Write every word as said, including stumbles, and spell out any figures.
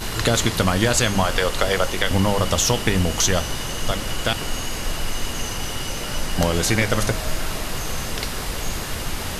käskyttämään jäsenmaita, jotka eivät ikään kuin noudata sopimuksia. Siinä ei tämmöistä